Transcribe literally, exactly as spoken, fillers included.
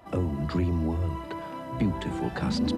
own dream world. Beautiful cousins.